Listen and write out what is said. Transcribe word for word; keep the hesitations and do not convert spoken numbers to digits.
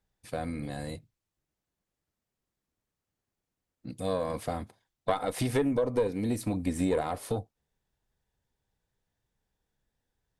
فاهم يعني. اه فاهم. في فيلم برضه يا زميلي اسمه الجزيرة، عارفه؟